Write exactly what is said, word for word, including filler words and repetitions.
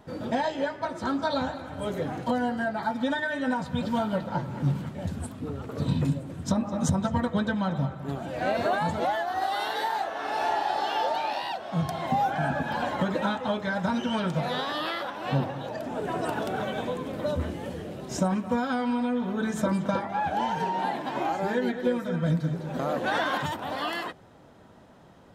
ఏం పని సంతలా అది వినగానే ఇక నా స్పీచ్ మొదలు పెడతా. సంత పాట కొంచెం మాడతా. ఓకే ఓకే దానికి మొదలుతా. సంత మన ఊరి సంత సేమ్ ఇట్లే ఉంటుంది భయంకర.